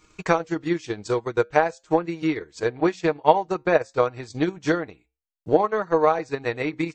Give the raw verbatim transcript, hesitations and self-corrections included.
contributions over the past twenty years and wish him all the best on his new journey. Warner Horizon and A B C